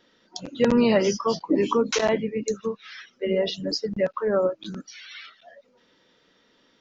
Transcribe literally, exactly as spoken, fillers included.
by'umwihariko ku bigo byari biriho mbere ya Jenoside yakorewe Abatutsi